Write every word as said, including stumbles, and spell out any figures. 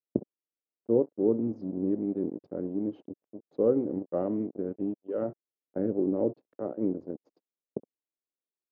Dort wurden sie neben den italienischen Flugzeugen im Rahmen der Regia Aeronautica eingesetzt.